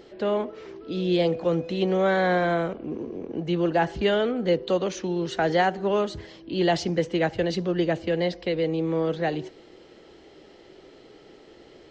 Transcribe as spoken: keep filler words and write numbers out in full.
y en continua divulgación de todos sus hallazgos y las investigaciones y publicaciones que venimos realizando.